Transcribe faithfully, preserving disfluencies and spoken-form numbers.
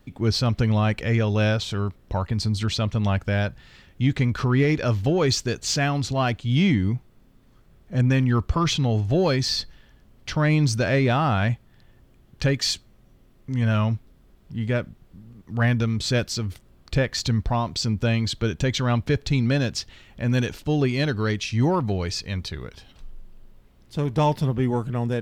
with something like A L S or Parkinson's or something like that, you can create a voice that sounds like you, and then your personal voice trains the A I, takes, you know, you got random sets of text and prompts and things, but it takes around fifteen minutes, and then it fully integrates your voice into it. So Dalton will be working on that